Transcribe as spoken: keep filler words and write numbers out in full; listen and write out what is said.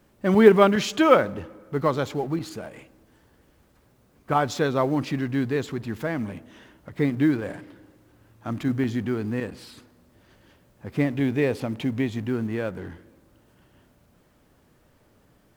And we have understood, because that's what we say. God says, I want you to do this with your family. I can't do that. I'm too busy doing this. I can't do this. I'm too busy doing the other.